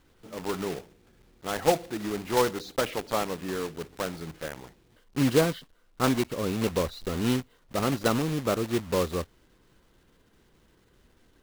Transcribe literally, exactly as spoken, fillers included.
of renewal. And I hope that you enjoy this special time of year with friends and family. این جشن هم یک آیین باستانی و هم زمانی برای بازار